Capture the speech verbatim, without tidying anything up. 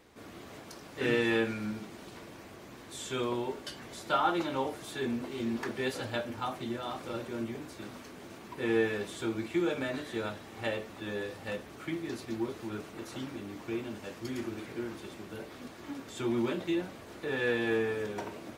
Um, so starting an office in, in Odessa happened half a year after I joined Unity. Uh, so the Q A manager had uh, had previously worked with a team in Ukraine and had really good experiences with that. So we went here. Uh,